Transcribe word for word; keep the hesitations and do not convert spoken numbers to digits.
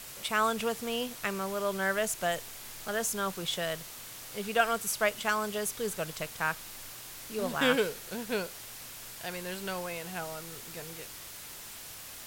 challenge with me. I'm a little nervous, but let us know if we should. If you don't know what the Sprite challenge is, please go to TikTok. You will laugh. I mean, there's no way in hell I'm gonna get